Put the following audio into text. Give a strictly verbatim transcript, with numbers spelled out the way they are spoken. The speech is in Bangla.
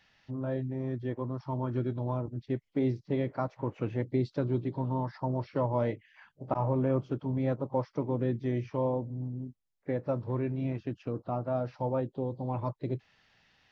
অনলাইনে যে কোনো সময় যদি তোমার যে পেজ থেকে কাজ করছো সেই পেজটা যদি কোনো সমস্যা হয়, তাহলে হচ্ছে তুমি এত কষ্ট করে যে সব উম, ক্রেতা ধরে নিয়ে এসেছো, তারা সবাই তো তোমার হাত থেকে